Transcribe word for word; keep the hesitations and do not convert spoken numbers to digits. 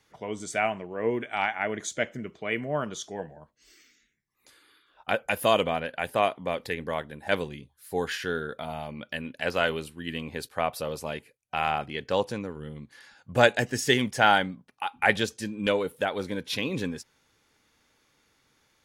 close this out on the road, I, I would expect him to play more and to score more. I, I thought about it. I thought about taking Brogdon heavily for sure. Um, and as I was reading his props, I was like, ah, the adult in the room. But at the same time, I, I just didn't know if that was going to change in this.